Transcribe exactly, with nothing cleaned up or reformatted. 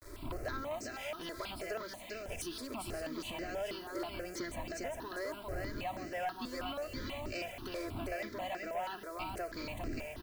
Nosotros exigimos a la legisladora de la provincia de San Luis poder, poder digamos, debatirlo, este, poder aprobar esto que